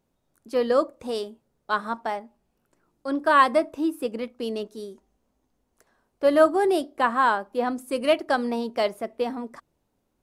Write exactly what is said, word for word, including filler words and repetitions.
जो लोग थे वहाँ पर उनका आदत थी सिगरेट पीने की। तो लोगों ने कहा कि हम सिगरेट कम नहीं कर सकते, हम